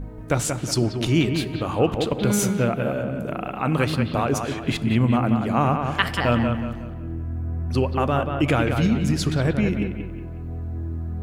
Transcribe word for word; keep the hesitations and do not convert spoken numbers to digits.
das so geht überhaupt, ob das äh, anrechenbar ist. Ich nehme mal an, ja. Ach klar. Ähm, so, aber egal wie, sie ist total happy.